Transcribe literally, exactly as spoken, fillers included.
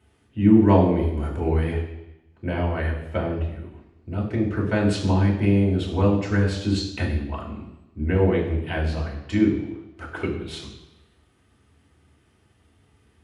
You wrong me, my boy. Now I have found you. Nothing prevents my being as well dressed as anyone, knowing as I do the goodness of